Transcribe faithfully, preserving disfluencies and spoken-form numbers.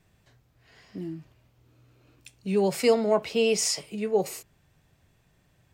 Yeah. You will feel more peace. You will f-